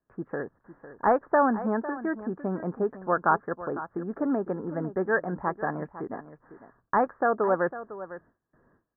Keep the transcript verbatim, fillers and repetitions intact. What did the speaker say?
Teachers. iExcel enhances your teaching and takes work off your plate so you can make an even bigger impact on your students. iExcel delivers